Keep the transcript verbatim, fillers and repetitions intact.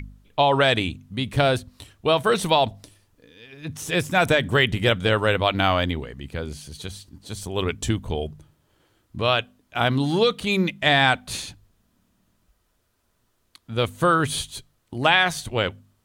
already because, well, first of all, it's it's not that great to get up there right about now anyway because it's just it's just a little bit too cold. But I'm looking at the first last wait